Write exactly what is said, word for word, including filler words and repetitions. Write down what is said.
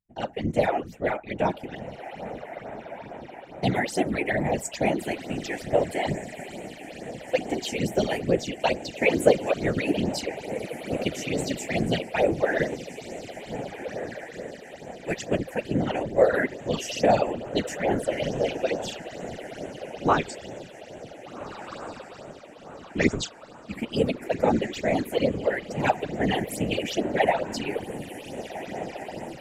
up and down throughout your document. Immersive Reader has translate features built in. Click to choose the language you'd like to translate what you're reading to. You can choose to translate by word, which when clicking on a word will show the translated language. Lives. Nathans. You can even click on the translated word to have the pronunciation read out to you.